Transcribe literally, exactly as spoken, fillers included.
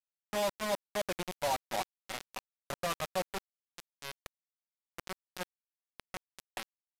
ก็ก็ก็เป็นพิธีกรก่อนแล้วก็